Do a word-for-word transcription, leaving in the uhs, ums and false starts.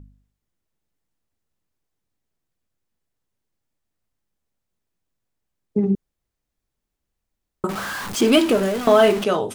Chỉ biết kiểu đấy thôi, kiểu